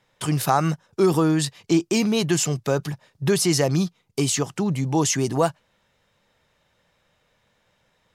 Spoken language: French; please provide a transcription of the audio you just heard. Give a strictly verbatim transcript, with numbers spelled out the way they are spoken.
être une femme heureuse et aimée de son peuple, de ses amis et surtout du beau Suédois.